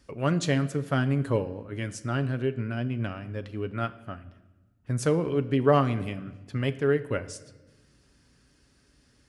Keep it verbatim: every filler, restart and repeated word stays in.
but one chance of finding coal against nine hundred ninety-nine that he would not find, and so it would be wrong in him to make the request.